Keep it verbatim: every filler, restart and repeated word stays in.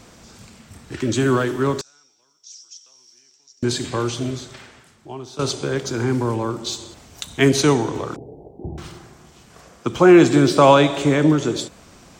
It can generate real-time alerts for stolen vehicles, missing persons, wanted suspects, and Amber Alerts, and Silver Alert. The plan is to install eight cameras at